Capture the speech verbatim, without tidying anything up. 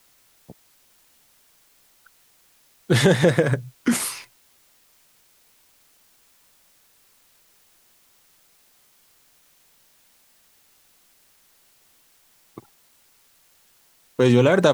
Pues yo la verdad